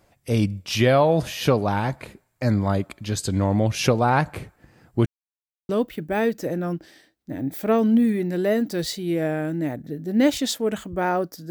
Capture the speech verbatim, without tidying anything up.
a gel shellac en like just a normal shellac. Which... Loop je buiten en dan, nou, vooral nu in de lente zie je, nou, de, de nestjes worden gebouwd.